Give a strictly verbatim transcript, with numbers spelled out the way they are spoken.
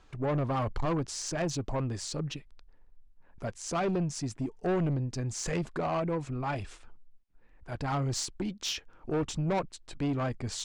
One of our poets says upon this subject, that silence is the ornament and safeguard of life, that our speech ought not to be like a